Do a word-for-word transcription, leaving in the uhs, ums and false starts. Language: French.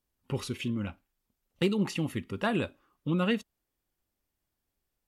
pour ce film-là. Et donc si on fait le total, on arrive